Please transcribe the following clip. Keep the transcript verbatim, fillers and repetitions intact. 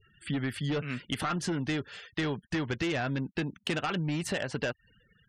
fire v fire mm. i fremtiden. Det er, jo, det, er jo, det er jo, hvad det er, men den generelle meta, altså der